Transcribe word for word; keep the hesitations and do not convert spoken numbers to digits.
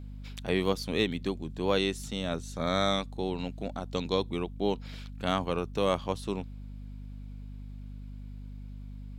Aí você é mito kuto aí sim azan ko no com atongo grupo kan varoto a hosuru